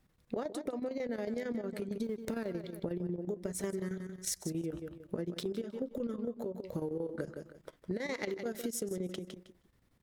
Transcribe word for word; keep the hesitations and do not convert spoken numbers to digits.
Watu pamoja na wanyama wa kijijini pale walimwogopa sana siku hiyo, walikimbia huku na huko kwa uoga. Naye alikuwa fisi mwenye